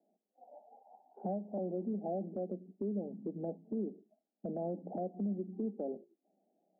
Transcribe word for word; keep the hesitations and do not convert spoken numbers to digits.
has already had that experience with mischief, and now it's happening with people.